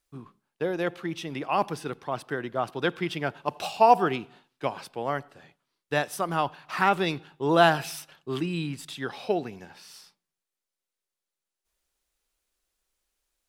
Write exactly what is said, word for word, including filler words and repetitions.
Ooh, they're, they're preaching the opposite of prosperity gospel. They're preaching a, a poverty gospel, aren't they? That somehow having less leads to your holiness.